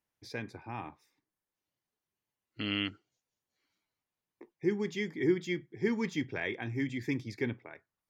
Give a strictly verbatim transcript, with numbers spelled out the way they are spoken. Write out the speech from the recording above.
centre half. Hmm. Who would you who would you who would you play, and who do you think he's going to play?